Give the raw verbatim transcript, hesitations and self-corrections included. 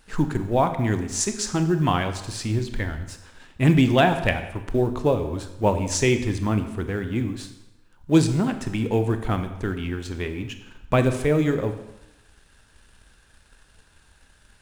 who could walk nearly six hundred miles to see his parents and be laughed at for poor clothes while he saved his money for their use, was not to be overcome at thirty years of age by the failure of